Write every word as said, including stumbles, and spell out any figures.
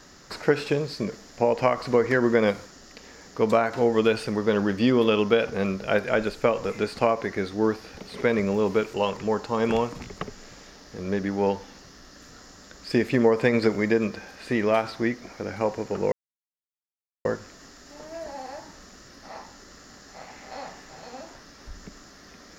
Christians, and Paul talks about here. We're going to go back over this and we're going to review a little bit, and I, I just felt that this topic is worth spending a little bit long, more time on, and maybe we'll see a few more things that we didn't see last week with the help of the Lord.